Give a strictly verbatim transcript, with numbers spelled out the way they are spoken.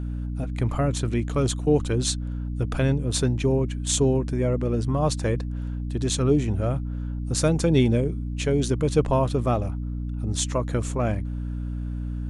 At comparatively close quarters, the pennant of Saint George soared to the Arabella's masthead. To disillusion her, the Santo Nino chose the better part of valour and struck her flag.